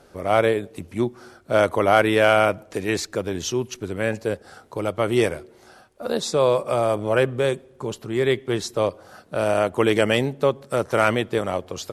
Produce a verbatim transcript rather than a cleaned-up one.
lavorare di più eh, con l'area tedesca del sud, specialmente con la Baviera. Adesso eh, vorrebbe costruire questo eh, collegamento eh, tramite un'autostrada.